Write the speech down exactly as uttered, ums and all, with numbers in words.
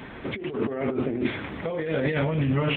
People for other things. Oh, yeah, yeah, when you rush